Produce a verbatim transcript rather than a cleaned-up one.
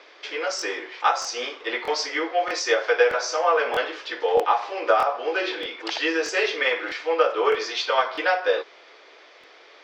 financeiros. Assim, ele conseguiu convencer a Federação Alemã de Futebol a fundar a Bundesliga. Os dezesseis membros fundadores estão aqui na tela.